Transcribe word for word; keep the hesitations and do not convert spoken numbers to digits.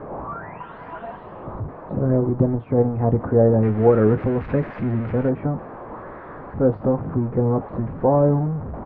Today I'll be demonstrating how to create a water ripple effect using Photoshop. First off, we go up to File,